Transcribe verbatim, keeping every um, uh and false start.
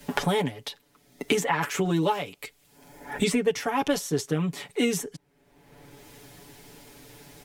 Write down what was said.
planet is actually like. You see, the TRAPPIST system is